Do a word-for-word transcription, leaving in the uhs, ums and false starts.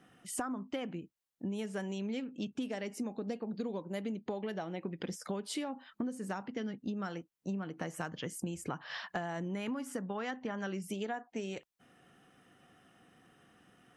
samom tebi nije zanimljiv i ti ga recimo kod nekog drugog ne bi ni pogledao, neko bi preskočio, onda se zapitaj ima li, ima li taj sadržaj smisla. E, nemoj se bojati analizirati